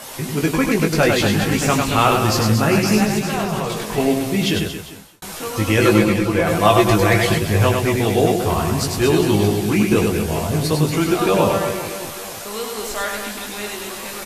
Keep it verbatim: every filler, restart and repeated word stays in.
with a quick invitation to become part of this amazing called Vision. Together we can put our love into action to help people of all kinds build or rebuild their lives on the truth of God.